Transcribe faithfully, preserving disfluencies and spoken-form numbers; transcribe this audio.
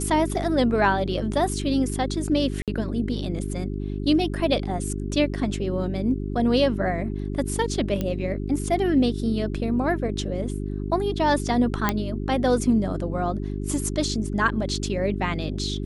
Besides the illiberality of thus treating such as may frequently be innocent, you may credit us, dear countrywomen, when we aver that such a behavior, instead of making you appear more virtuous, only draws down upon you, by those who know the world, suspicions not much to your advantage.